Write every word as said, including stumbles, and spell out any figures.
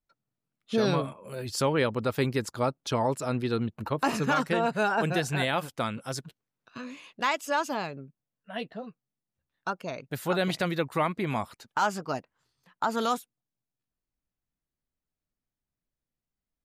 Schau hm. mal, sorry, aber da fängt jetzt gerade Charles an, wieder mit dem Kopf zu wackeln und das nervt dann. Also, nein, jetzt lass ihn. Nein, komm. Okay. Bevor okay. der mich dann wieder grumpy macht. Also gut. Also los.